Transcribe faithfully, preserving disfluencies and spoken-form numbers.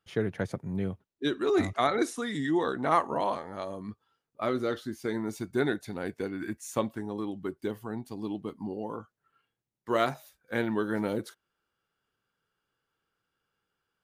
Sure to try something new. It really Uh honestly, you are not wrong, um, I was actually saying this at dinner tonight that it it's something a little bit different, a little bit more breath, and we're gonna it's